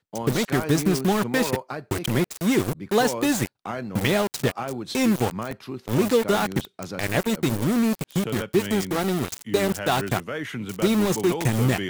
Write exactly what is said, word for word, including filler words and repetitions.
On to make Sky your business News more efficient, which makes you less busy. I know mail check, I would invoice, my truth legal documents, and everything you need to keep so your business running with stamps dot com. Seamlessly connect